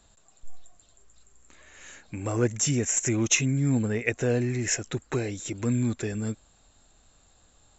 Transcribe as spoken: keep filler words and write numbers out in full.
молодец ты очень умный это алиса тупая ебанутая на